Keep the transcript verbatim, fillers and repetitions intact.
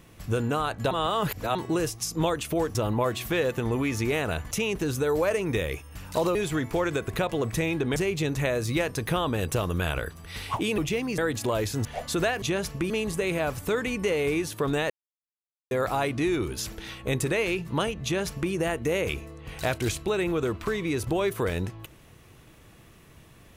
The Not Dama lists March fourth on March fifth in Louisiana. eighteenth is their wedding day. Although news reported that the couple obtained a marriage agent has yet to comment on the matter. You know, Jamie's marriage license, so that just means they have thirty days from that their I do's. And today might just be that day. After splitting with her previous boyfriend,